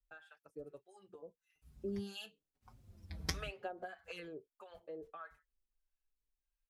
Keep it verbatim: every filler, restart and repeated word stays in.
hasta cierto punto, y me encanta el, como el arc